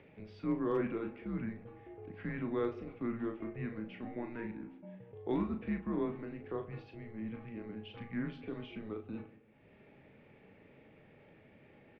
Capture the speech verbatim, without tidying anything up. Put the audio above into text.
and silver iodide coating to create a lasting photograph of the image from one negative. Although the paper allowed many copies to be made of the image, Daguerre's chemistry method